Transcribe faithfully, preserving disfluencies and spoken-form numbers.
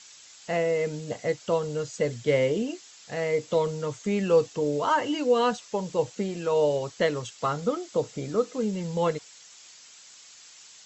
ε, ε, τον Σεργέη, ε, τον φίλο του, α, λίγο άσπονδο φίλο τέλος πάντων, το φίλο του, είναι η μόνη